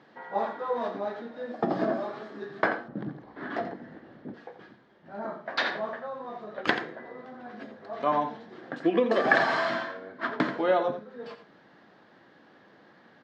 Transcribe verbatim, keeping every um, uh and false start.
Bakka var, marketin arkasındaki. Aha, bakkal var zaten. Tamam. Buldun mu? Evet. Koyalım.